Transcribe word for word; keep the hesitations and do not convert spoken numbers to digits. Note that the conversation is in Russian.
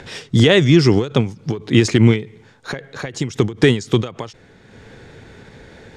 Я вижу в этом, вот если мы х- хотим, чтобы теннис туда пошел,